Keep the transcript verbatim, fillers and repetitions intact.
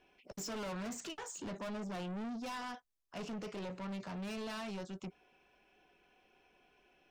Eso lo mezclas, le pones vainilla, hay gente que le pone canela y otro tipo